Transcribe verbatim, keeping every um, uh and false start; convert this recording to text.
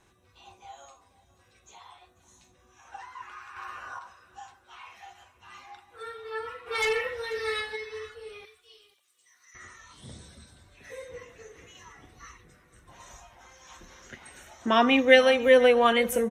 Mommy really, really wanted some